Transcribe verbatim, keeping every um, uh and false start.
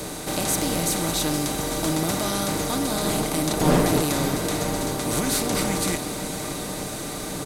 эс би эс Russian on mobile, online and on radio. Вы слушаете